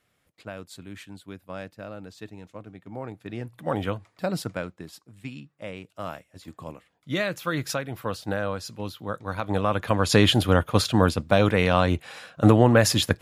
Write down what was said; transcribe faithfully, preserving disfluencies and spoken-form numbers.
cloud solutions with Viatel and is sitting in front of me. Good morning, Finian. Good morning, Joe. Tell us about this V A I, as you call it. Yeah, it's very exciting for us now. I suppose we're we're having a lot of conversations with our customers about A I, and the one message that